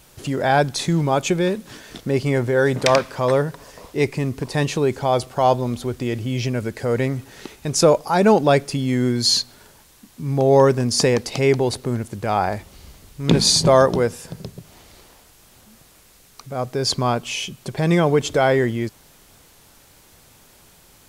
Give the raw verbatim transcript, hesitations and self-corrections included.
If you add too much of it, making a very dark color, it can potentially cause problems with the adhesion of the coating. And so I don't like to use more than, say, a tablespoon of the dye. I'm going to start with about this much, depending on which dye you're using.